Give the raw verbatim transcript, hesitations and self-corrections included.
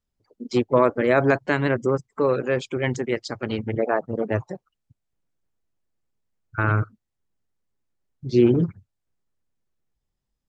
जी बहुत बढ़िया। अब लगता है मेरा दोस्त को रेस्टोरेंट से भी अच्छा पनीर मिलेगा आज मेरे घर पे। हाँ। जी।